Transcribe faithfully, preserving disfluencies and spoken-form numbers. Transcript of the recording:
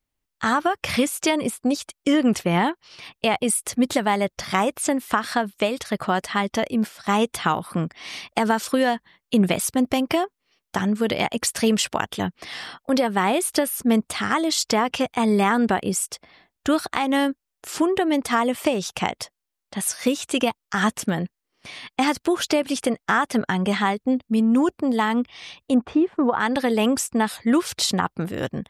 Aber Christian ist nicht irgendwer. Er ist mittlerweile dreizehnfacher Weltrekordhalter im Freitauchen. Er war früher Investmentbanker, dann wurde er Extremsportler. Und er weiß, dass mentale Stärke erlernbar ist durch eine fundamentale Fähigkeit, das richtige Atmen. Er hat buchstäblich den Atem angehalten, minutenlang in Tiefen, wo andere längst nach Luft schnappen würden.